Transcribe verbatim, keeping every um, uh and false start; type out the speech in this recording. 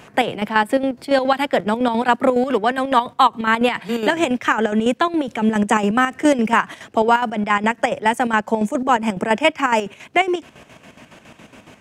เตะนะคะซึ่งเชื่อว่าถ้าเกิดน้องๆรับรู้หรือว่าน้องๆออกมาเนี่ยแล้วเห็นข่าวเหล่านี้ต้องมีกำลังใจมากขึ้นค่ะเพราะว่าบรรดานักเตะและสมาคมฟุตบอลแห่งประเทศไทยได้มี